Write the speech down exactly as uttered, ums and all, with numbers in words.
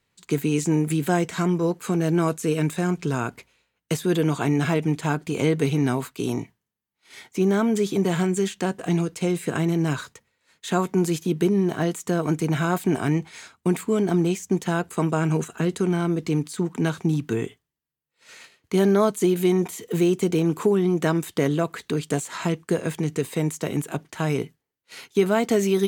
gewesen, wie weit Hamburg von der Nordsee entfernt lag. Es würde noch einen halben Tag die Elbe hinaufgehen. Sie nahmen sich in der Hansestadt ein Hotel für eine Nacht, schauten sich die Binnenalster und den Hafen an und fuhren am nächsten Tag vom Bahnhof Altona mit dem Zug nach Niebüll. Der Nordseewind wehte den Kohlendampf der Lok durch das halb geöffnete Fenster ins Abteil. Je weiter sie